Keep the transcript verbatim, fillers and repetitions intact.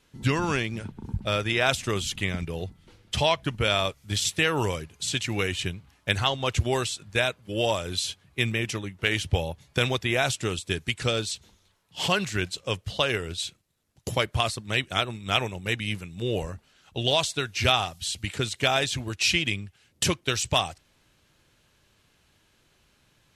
during uh, the Astros scandal, talked about the steroid situation and how much worse that was in Major League Baseball than what the Astros did, because hundreds of players, quite possibly, maybe, I don't, I don't know, maybe even more, lost their jobs because guys who were cheating took their spot.